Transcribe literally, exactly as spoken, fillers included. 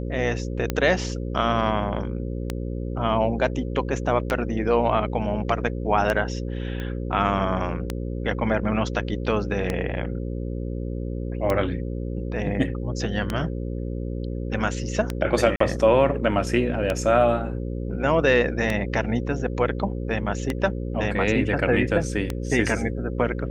este, tres, a, a un gatito que estaba perdido a como un par de cuadras. Ah, fui a comerme unos taquitos de, Órale. de, ¿cómo se llama? De maciza. Tacos al De, pastor, de masita, de asada. no, de, de carnitas de puerco, de masita, de Ok, de maciza se dice. carnitas, sí, Sí, sí, sí, sí. carnitas de puerco.